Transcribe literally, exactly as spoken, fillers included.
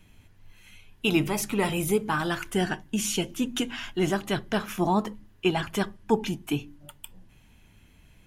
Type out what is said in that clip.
Il est vascularisé par l'artère ischiatique, les artères perforantes et l'artère poplitée.